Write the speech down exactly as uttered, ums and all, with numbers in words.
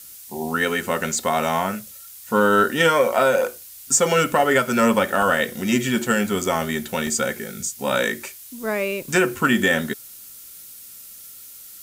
really fucking spot on for, you know, uh, someone who probably got the note of like, all right, we need you to turn into a zombie in twenty seconds. Like, right. Did it pretty damn good.